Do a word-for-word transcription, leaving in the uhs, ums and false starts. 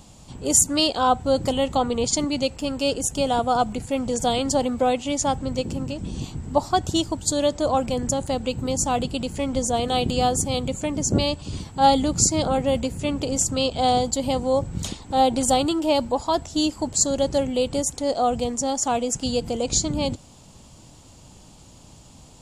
इसमें आप colour combination भी देखेंगे, इसके अलावा आप डिफरेंट डिज़ाइंस और एम्ब्रॉयडरी साथ में देखेंगे। बहुत ही खूबसूरत ऑर्गेन्जा फैब्रिक में साड़ी के डिफरेंट डिज़ाइन आइडियाज़ हैं, डिफरेंट इसमें लुक्स हैं और डिफरेंट इसमें जो है वो डिज़ाइनिंग है। बहुत ही खूबसूरत और लेटेस्ट ऑर्गेन्जा साड़ीज़ की ये कलेक्शन है।